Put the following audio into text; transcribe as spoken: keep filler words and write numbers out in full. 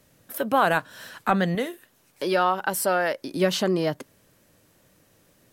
För bara, ja men nu. Ja, alltså jag känner ju att